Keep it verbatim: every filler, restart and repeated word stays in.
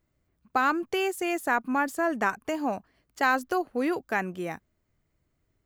Pump ᱛᱮ ᱥᱮ submersible ᱫᱟᱜ ᱛᱮᱦᱚᱸ ᱪᱟᱥ ᱫᱚ ᱦᱩᱭᱩᱜ ᱠᱟᱱ ᱜᱮᱭᱟ ᱾